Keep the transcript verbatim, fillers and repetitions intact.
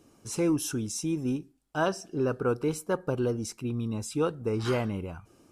El seu suïcidi és la protesta per la discriminació de gènere.